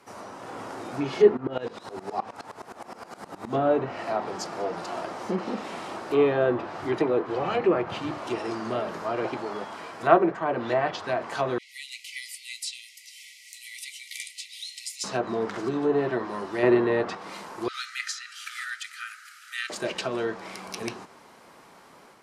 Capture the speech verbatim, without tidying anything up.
we hit mud a lot. Mud happens all the time. And you're thinking, like, why do I keep getting mud? Why do I keep getting mud? And I'm going to try to match that color really carefully. And so, you know, you're thinking, okay, does this have more blue in it or more red in it? What do I mix in here to kind of match that color? And